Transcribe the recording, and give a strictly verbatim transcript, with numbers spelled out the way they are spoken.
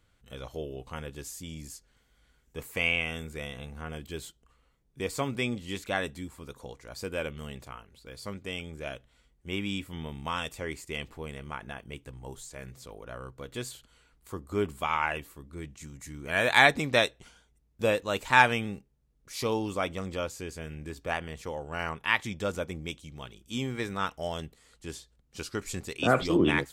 as a whole, kind of just sees the fans and, and kind of just, there's some things you just got to do for the culture. I've said that a million times. There's some things that maybe from a monetary standpoint, it might not make the most sense or whatever, but just for good vibes, for good juju. And I, I think that, that like having shows like Young Justice and this Batman show around actually does, I think, make you money. Even if it's not on just subscription to H B O Absolutely. Max